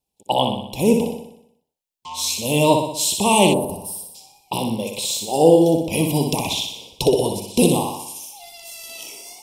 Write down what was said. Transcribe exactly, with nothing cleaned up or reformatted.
On table, snail spirals and makes slow, painful dash towards dinner.